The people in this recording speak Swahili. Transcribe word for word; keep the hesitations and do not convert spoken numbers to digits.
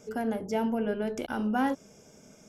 kana jambo lolote ambalo